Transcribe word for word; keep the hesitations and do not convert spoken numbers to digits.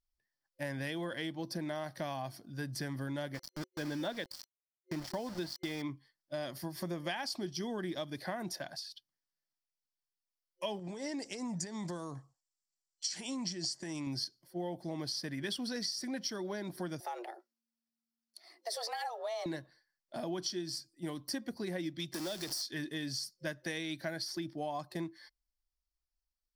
and they were able to knock off the Denver Nuggets. And the Nuggets controlled this game uh, for, for the vast majority of the contest. A win in Denver changes things for Oklahoma City. This was a signature win for the Thunder. This was not a win, uh, which is, you know, typically how you beat the Nuggets is, is that they kind of sleepwalk and